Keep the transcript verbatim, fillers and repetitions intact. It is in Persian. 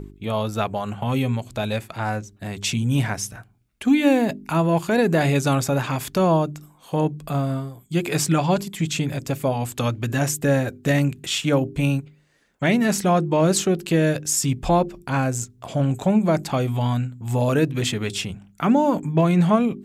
یا زبانهای مختلف از چینی هستند. توی اواخر دهه هزار و نهصد و هفتاد خب یک اصلاحاتی توی چین اتفاق افتاد به دست دنگ شیاوپینگ و این اصلاحات باعث شد که سی پاپ از هنگ کنگ و تایوان وارد بشه به چین. اما با این حال